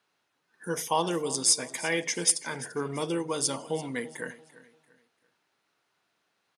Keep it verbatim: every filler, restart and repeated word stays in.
Her father was a psychiatrist and her mother was a homemaker.